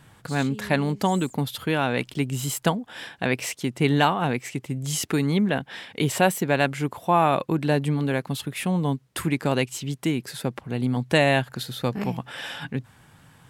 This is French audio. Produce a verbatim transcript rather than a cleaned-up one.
quand même très longtemps de construire avec l'existant, avec ce qui était là, avec ce qui était disponible. Et ça, c'est valable, je crois, au-delà du monde de la construction, dans tous les corps d'activité, que ce soit pour l'alimentaire, que ce soit pour ouais. le